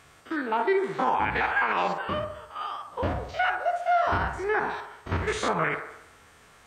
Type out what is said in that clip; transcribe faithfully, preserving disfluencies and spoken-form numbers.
Bloody vile. Oh, oh, Jack, what's that? Yeah, sorry.